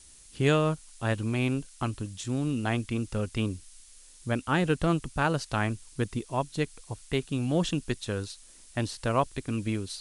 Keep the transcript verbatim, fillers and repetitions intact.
Here I remained until June nineteen thirteen, when I returned to Palestine with the object of taking motion pictures and stereopticon views.